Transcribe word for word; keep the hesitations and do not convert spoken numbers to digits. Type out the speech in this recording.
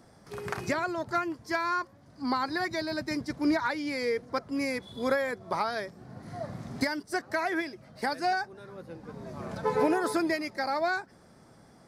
ज्या लोकांच्या मारल्या गेलेल्या त्यांची कुणी आई आहे, पत्नी, पोरं आहेत, भाव आहे, त्यांचं काय होईल ह्याचं पुनर्वसन त्यांनी करावा।